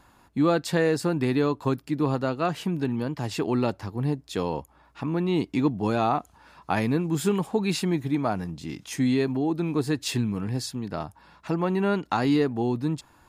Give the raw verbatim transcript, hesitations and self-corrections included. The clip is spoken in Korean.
유아차에서 내려 걷기도 하다가 힘들면 다시 올라타곤 했죠. 할머니 이거 뭐야? 아이는 무슨 호기심이 그리 많은지 주위의 모든 것에 질문을 했습니다. 할머니는 아이의 모든